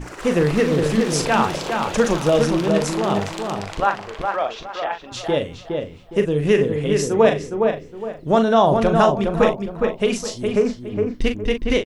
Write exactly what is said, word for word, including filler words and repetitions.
Hither, hither, through the sky, turtle doves in minutes fly. Blackbird, thrush, chaff, and jay. Hither, hither, haste the way. One and all, come help me quick. Haste ye, haste ye, pick, pick, pick.